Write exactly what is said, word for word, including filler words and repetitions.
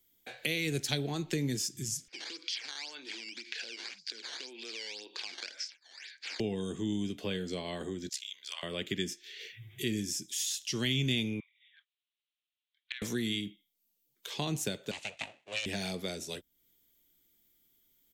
A, the Taiwan thing is is so challenging because there's so little context for who the players are, who the teams are. Like it is, it is straining every concept that we have as like